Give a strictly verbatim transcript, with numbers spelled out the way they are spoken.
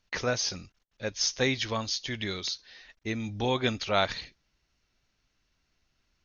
Classen at Stage One Studios in Borgentreich.